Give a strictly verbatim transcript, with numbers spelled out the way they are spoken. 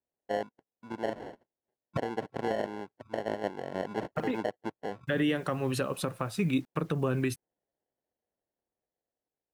uh, dinas perindustrian perdagangan uh, tapi gitu. Dari yang kamu bisa observasi pertumbuhan bisnis